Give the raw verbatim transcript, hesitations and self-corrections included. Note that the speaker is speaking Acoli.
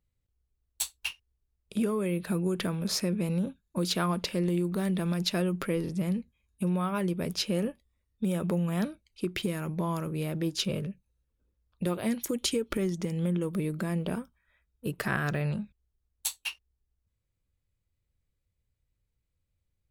Yoweri Kaguta Museveni ochako telo Uganda macalo president I mwaka alip achiel mia abongwen ki piero aboro wiye abichiel. Dok en pud tye president me lobo Uganda I kare ni.